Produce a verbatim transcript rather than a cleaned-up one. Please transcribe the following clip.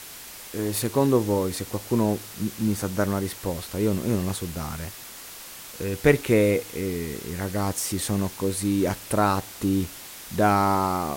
eh, secondo voi, se qualcuno mi sa dare una risposta, io, io non la so dare, eh, perché eh, i ragazzi sono così attratti da